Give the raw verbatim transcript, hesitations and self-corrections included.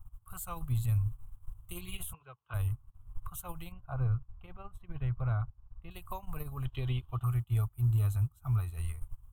फोसाव बिजों, टेली सुंजाबथाय, फोसावदिं आरो cable सिबिथायफोरा telecom regulatory authority of इन्डियाजों सामलायजायो।